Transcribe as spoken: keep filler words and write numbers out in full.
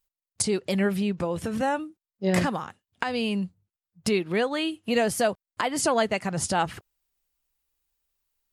to interview both of them. Yeah. Come on. I mean, dude, really? You know, so I just don't like that kind of stuff.